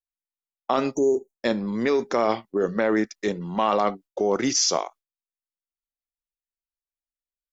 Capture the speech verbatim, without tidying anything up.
Anto and Milka were married in Mala Gorica.